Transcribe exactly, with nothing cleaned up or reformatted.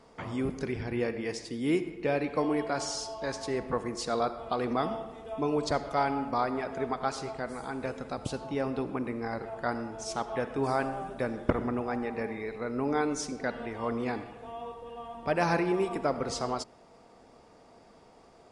Wahyu Triharyadi S C Y dari komunitas S C Y Provinsialat Palembang mengucapkan banyak terima kasih karena Anda tetap setia untuk mendengarkan sabda Tuhan dan permenungannya dari Renungan Singkat Dehonian. Pada hari ini kita bersama